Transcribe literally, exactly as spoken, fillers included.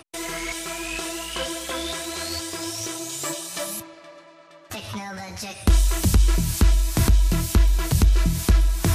Technologic.